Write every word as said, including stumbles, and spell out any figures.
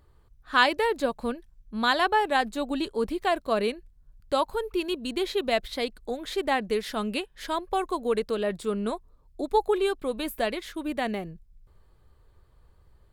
হায়দার যখন মালাবার রাজ্যগুলি অধিকার করেন, তখন তিনি বিদেশী ব্যবসায়িক অংশীদারদের সঙ্গে সম্পর্ক গড়ে তোলার জন্য উপকূলীয় প্রবেশদ্বারের সুবিধা নেন।